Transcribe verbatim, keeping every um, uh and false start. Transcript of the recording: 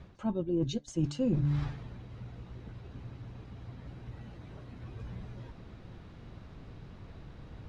Probably a gypsy too.